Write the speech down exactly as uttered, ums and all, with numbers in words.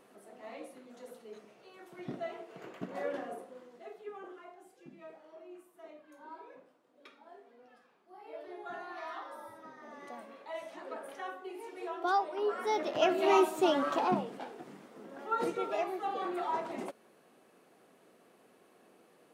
That's okay, so you just leave everything where it is. If you're on Hyper Studio, please save your work. Everybody else. And it can, but stuff needs to be on. But we did everything, okay? We did everything.